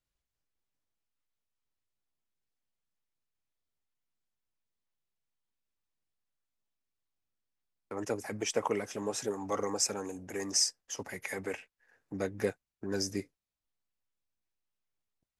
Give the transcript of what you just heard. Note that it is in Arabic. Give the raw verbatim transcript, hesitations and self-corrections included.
طب انت ما بتحبش تاكل اكل مصري من بره؟ مثلا البرنس، صبحي كابر، بجة، الناس دي.